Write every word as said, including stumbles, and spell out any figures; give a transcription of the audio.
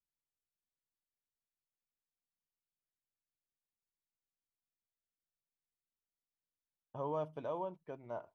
هو في الأول كان